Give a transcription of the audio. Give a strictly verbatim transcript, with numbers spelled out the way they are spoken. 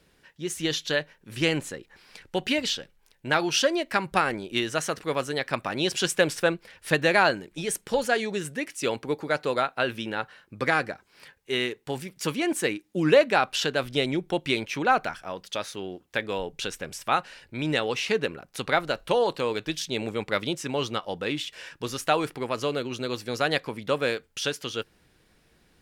Jest jeszcze więcej. Po pierwsze, naruszenie kampanii, zasad prowadzenia kampanii jest przestępstwem federalnym i jest poza jurysdykcją prokuratora Alvina Bragga. Co więcej, ulega przedawnieniu po pięciu latach, a od czasu tego przestępstwa minęło siedem lat. Co prawda to teoretycznie, mówią prawnicy, można obejść, bo zostały wprowadzone różne rozwiązania covidowe przez to, że